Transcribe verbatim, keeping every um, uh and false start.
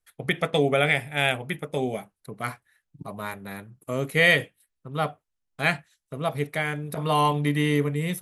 ผมปิดประตูไปแล้วไงอ่าผมปิดประตูอ่ะถูกปะประมาณนั้นโอเคสำหรับนะสำหรับเหตุการณ์จำลองดีๆวันนี้